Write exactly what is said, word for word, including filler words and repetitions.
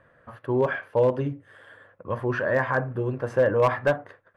مفتوح فاضي مفهوش اي حد وانت سايق لوحدك.